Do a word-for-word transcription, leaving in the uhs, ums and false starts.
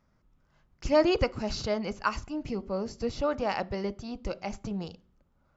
Clearly the question is asking pupils to show their ability to estimate.